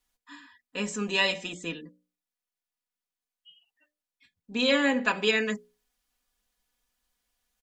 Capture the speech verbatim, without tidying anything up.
Es un día difícil. Bien, también